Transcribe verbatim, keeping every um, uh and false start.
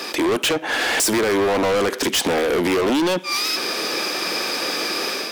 Divoče, sviraju ono električne violine.